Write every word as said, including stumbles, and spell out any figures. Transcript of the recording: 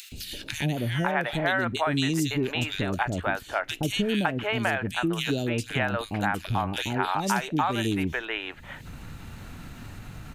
I had a hair, I had a hair appointment in Measle at twelve thirty. I came out, I came out and there was a big yellow flap on the car. I honestly believe